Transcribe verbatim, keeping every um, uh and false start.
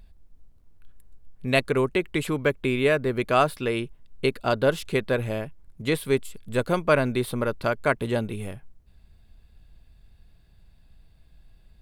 Necrotic tissue bacteria ਦੇ ਵਿਕਾਸ ਲਈ ਇੱਕ ਆਦਰਸ਼ ਖੇਤਰ ਹੈ ਜਿਸ ਵਿੱਚ ਜ਼ਖ਼ਮ ਭਰਨ ਦੀ ਸਮਰੱਥਾ ਘਟ ਜਾਂਦੀ ਹੈ।